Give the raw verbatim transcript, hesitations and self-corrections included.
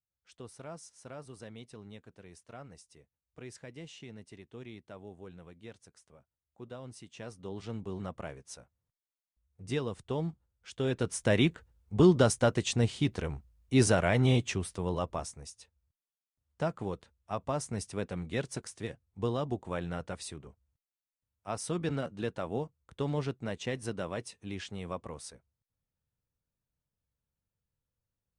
что Сраз сразу заметил некоторые странности, происходящие на территории того вольного герцогства, куда он сейчас должен был направиться. Дело в том, что этот старик был достаточно хитрым и заранее чувствовал опасность. Так вот, опасность в этом герцогстве была буквально отовсюду. Особенно для того, кто может начать задавать лишние вопросы.